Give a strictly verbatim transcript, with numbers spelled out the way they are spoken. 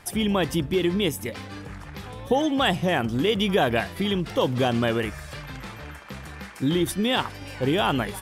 С фильма «Теперь вместе». Hold My Hand, Леди Гага, фильм Top Gun Maverick. Lift Me Up, Риhanna,